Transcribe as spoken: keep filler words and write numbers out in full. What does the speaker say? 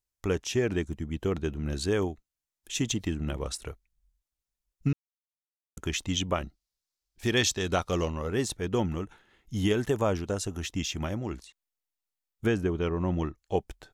plăceri decât iubitor de Dumnezeu și citiți dumneavoastră. Nu câștigi bani. Firește, dacă îl onorezi pe Domnul, El te va ajuta să câștigi și mai mulți. Vezi Deuteronomul opt,